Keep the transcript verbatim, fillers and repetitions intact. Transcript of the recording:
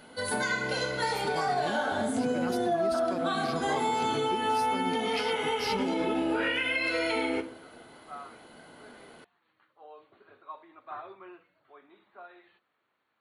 Und der Rabbiner Baumel, der in Nizza ist,